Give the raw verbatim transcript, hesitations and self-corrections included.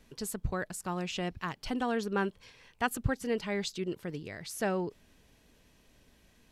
to support a scholarship at ten dollars a month. That supports an entire student for the year. So